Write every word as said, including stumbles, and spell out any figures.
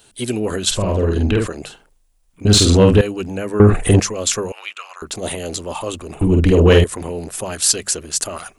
even were his father indifferent. Missus Loveday would never entrust her only daughter to the hands of a husband who would be away from home five-sixths of his time.